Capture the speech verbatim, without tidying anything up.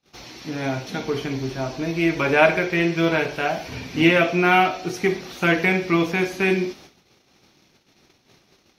अच्छा क्वेश्चन पूछा आपने कि बाजार का तेल जो रहता है ये अपना उसके सर्टेन प्रोसेस से